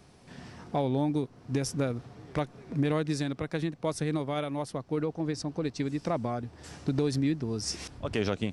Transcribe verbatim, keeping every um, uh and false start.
ao longo dessa, da, pra, melhor dizendo, para que a gente possa renovar a nosso acordo ou convenção coletiva de trabalho do dois mil e doze. Ok, Joaquim.